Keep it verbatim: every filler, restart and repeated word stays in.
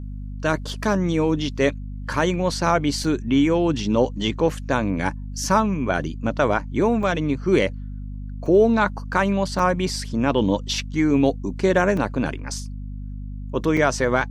た期間に応じて介護サービス利用時の自己負担がさんわりまたはよんわりに増え、高額介護サービス費などの支給も受けられなくなります。お問い合わせは